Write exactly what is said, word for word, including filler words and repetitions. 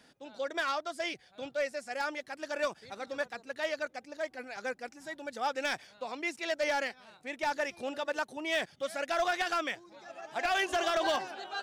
तुम कोर्ट में आओ तो सही। तुम तो ऐसे सरेआम ये कत्ल कर रहे हो। अगर तुम्हें कत्ल का ही अगर कत्ल का ही अगर कत्ल से ही तुम्हें जवाब देना है तो हम भी इसके लिए तैयार हैं। फिर क्या, अगर खून का बदला खून ही है तो सरकारों का क्या काम है? हटाओ इन सरकारों को।